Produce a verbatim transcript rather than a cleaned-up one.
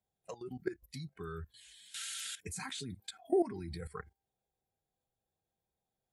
a little bit deeper, it's actually totally different.